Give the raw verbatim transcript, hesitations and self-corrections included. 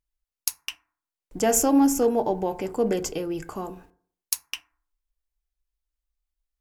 Jasomo somo oboke kobet e wi kom.